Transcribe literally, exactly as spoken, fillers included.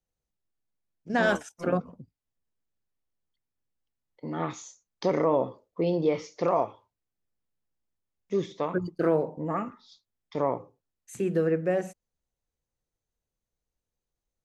Nastro. Mm, nastro, quindi è stro, giusto? Tro. Nastro. Sì, dovrebbe essere.